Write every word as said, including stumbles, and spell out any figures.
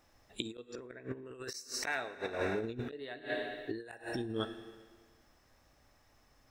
y otro gran número de estados de la Unión Imperial, Latino,